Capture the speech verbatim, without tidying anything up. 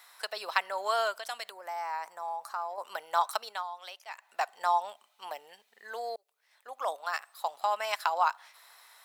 คือไปอยู่ฮันโนเวอร์ก็ต้องไปดูแลน้องเขาเหมือนน้องเขามีน้องเล็กอ่ะแบบน้องเหมือนลูกลูกหลงอ่ะของพ่อแม่เขาอ่ะ